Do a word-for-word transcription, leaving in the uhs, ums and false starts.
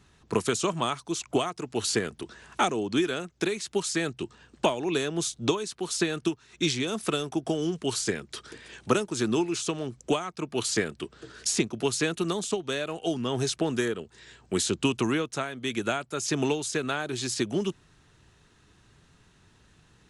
Professor Marcos, quatro por cento. Haroldo Irã, três por cento. Paulo Lemos, dois por cento. E Jean Franco, com um por cento. Brancos e nulos somam quatro por cento. cinco por cento não souberam ou não responderam. O Instituto Real Time Big Data simulou cenários de segundo